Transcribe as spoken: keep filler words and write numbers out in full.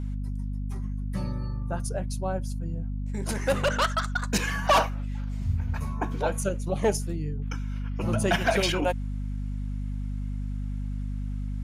That's ex-wives for you. That's ex-wives for you. We'll take your children.